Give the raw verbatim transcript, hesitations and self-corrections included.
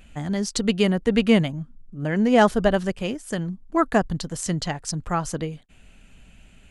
plan is to begin at the beginning, learn the alphabet of the case, and work up into the syntax and prosody.